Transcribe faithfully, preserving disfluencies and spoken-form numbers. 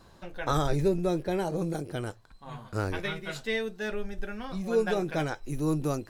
ಹಾಂ ಇದೊಂದು ಅಂಕಣ ಅದೊಂದು ಅಂಕಣ. ಹಾಂ ಇಷ್ಟೇ ಉದ್ದ ರೂಮ್ ಇದ್ರೂ ಇದು ಒಂದು ಅಂಕಣ ಇದು ಒಂದು ಅಂಕಣ.